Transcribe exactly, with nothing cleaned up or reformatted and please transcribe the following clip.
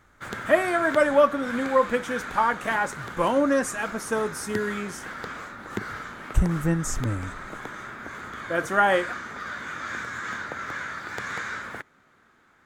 Hey everybody, welcome to the New World Pictures podcast bonus episode series, Convince Me. That's right.